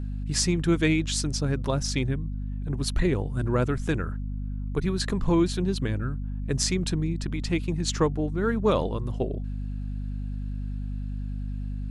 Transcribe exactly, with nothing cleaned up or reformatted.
He seemed to have aged since I had last seen him, and was pale and rather thinner, but he was composed in his manner, and seemed to me to be taking his trouble very well on the whole.